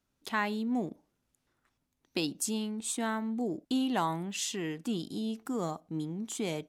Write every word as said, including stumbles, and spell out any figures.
开幕。北京宣布伊朗是第一个明确